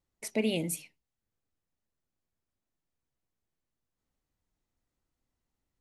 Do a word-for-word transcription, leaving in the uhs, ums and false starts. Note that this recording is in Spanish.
experiencia.